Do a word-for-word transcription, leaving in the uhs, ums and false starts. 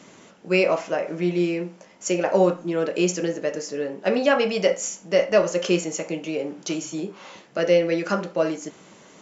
way of like really saying like, oh, you know, the A student is the better student. I mean, yeah, maybe that's that that was the case in secondary and J C, but then when you come to poly, it's